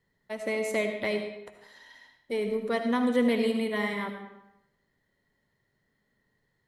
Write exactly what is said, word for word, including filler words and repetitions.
ऐसे set type दे दूं, पर ना मुझे मिल ही नहीं रहा है आप।